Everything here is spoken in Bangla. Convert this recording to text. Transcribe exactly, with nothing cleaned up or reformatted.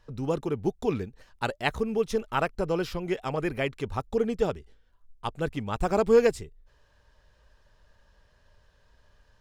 দুবার করে বুক করলেন আর এখন বলছেন আরেকটা দলের সঙ্গে আমাদের গাইডকে ভাগ করে নিতে হবে। আপনার কি মাথা খারাপ হয়ে গেছে?